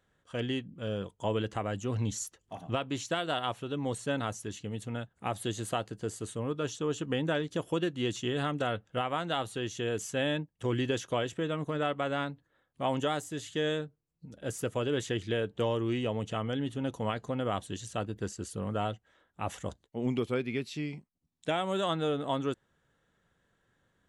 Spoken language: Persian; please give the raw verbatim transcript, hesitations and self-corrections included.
خیلی قابل توجه نیست. آها. و بیشتر در افراد مسن هستش که میتونه افزایش سطح تستوسترون رو داشته باشه، به این دلیل که خود دی اچ ای هم در روند افزایش سن تولیدش کاهش پیدا میکنه در بدن و اونجا هستش که استفاده به شکل دارویی یا مکمل میتونه کمک کنه به افزایش سطح تستوسترون در افراد. اون دو تای دیگه چی؟ در مورد آندرو